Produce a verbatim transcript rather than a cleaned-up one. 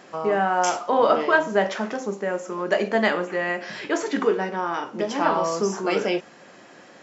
ya oh who else was there? Charles was there also. The internet was there. It was such a good line up. The line up was so good.